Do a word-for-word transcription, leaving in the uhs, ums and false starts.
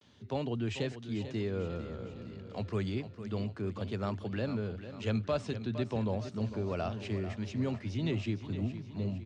Dépendre de chefs qui étaient euh, employés, donc euh, quand il y avait un problème, euh, j'aime pas cette dépendance, donc euh, voilà, je me suis mis en cuisine et j'ai pris goût. Mon